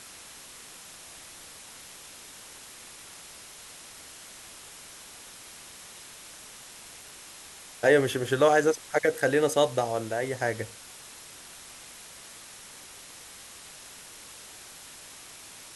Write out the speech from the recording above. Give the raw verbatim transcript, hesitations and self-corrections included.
ايوه، مش مش اللي هو عايز اسمع حاجه تخليني اصدع ولا اي حاجه.